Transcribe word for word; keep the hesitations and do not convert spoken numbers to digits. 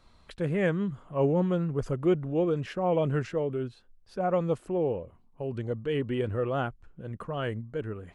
Next to him, a woman with a good woolen shawl on her shoulders sat on the floor, holding a baby in her lap and crying bitterly.